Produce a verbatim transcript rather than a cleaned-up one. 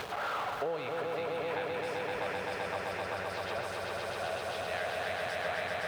Or you could think of happiness as just a generic anxiety.